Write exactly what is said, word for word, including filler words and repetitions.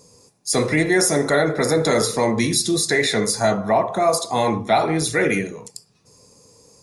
Some previous and current presenters from these two stations have broadcast on Valleys Radio.